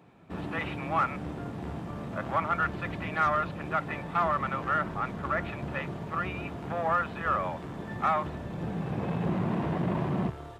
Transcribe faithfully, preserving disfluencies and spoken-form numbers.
Station one, at one hundred sixteen hours conducting power maneuver on correction tape three four zero. Out.